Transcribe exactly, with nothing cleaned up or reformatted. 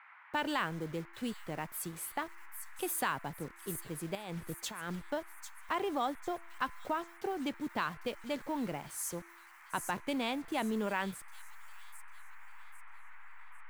parlando del tweet razzista che sabato il presidente Trump ha rivolto a quattro deputate del Congresso, appartenenti a minoranze